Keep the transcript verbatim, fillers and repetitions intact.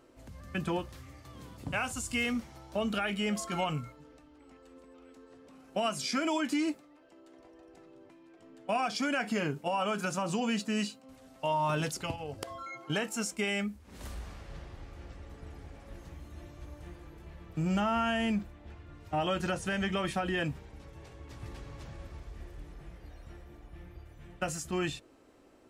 Bin tot. Erstes Game von drei Games gewonnen. Oh, schöne Ulti. Oh, schöner Kill. Oh, Leute, das war so wichtig. Oh, let's go. Letztes Game. Nein. Ah, Leute, das werden wir, glaube ich, verlieren. Das ist durch.